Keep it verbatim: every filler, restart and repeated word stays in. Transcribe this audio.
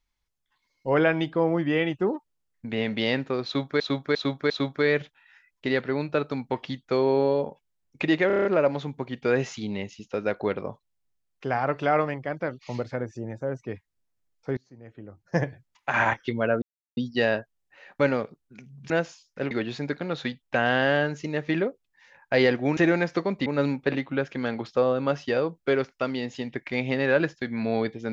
Hola Nico, muy bien. ¿Y tú? Bien, bien, todo súper, súper, súper, súper. Quería preguntarte un poquito, quería que habláramos un poquito de cine, si estás de acuerdo. Claro, claro, me encanta conversar de cine. ¿Sabes qué? Soy cinéfilo. Ah, qué maravilla. Bueno, unas, algo, yo siento que no soy tan cinéfilo. Hay algún, seré honesto contigo, unas películas que me han gustado demasiado, pero también siento que en general estoy muy